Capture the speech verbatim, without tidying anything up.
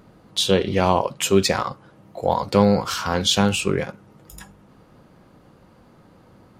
只要主讲广东寒山书院。